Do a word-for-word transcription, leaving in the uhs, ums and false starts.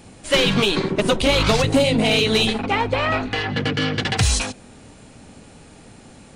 Save me, it's okay, go with him, Haley. Dada.